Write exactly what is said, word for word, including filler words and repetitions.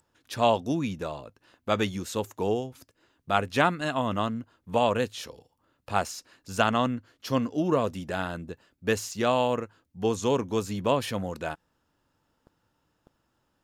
چاقویی داد و به یوسف گفت بر جمع آنان وارد شو. پس زنان چون او را دیدند بسیار بزرگ و زیبا شمردند.